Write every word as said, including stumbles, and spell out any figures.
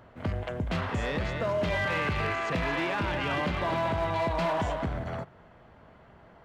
Esto es el Diario Pop.